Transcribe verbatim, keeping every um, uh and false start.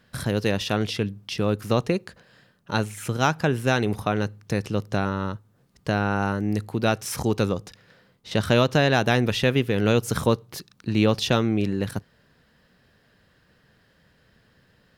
חיות הישן של ג'ו אקזוטיק, אז רק על זה אני מוכן לתת לו את הנקודת זכות הזאת. שהחיות האלה עדיין בשבי, והן לא צריכות להיות שם מלכת...